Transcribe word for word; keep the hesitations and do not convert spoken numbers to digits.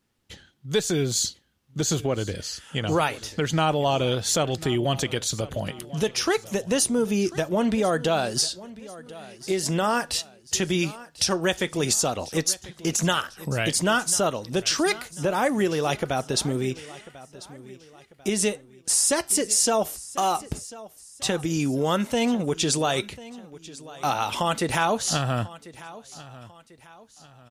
this is this is what it is. You know, right? There's not a lot of subtlety once it gets to the point. The trick that this movie, that one B R does, is not to be terrifically subtle. It's it's not. Right. It's not subtle. The trick that I really like about this movie is it sets itself up to be one thing, which is like a haunted house. Uh-huh.